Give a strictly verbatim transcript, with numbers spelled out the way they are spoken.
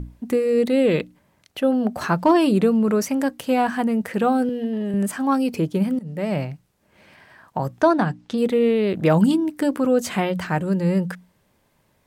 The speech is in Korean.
들을 좀 과거의 이름으로 생각해야 하는 그런 상황이 되긴 했는데 어떤 악기를 명인급으로 잘 다루는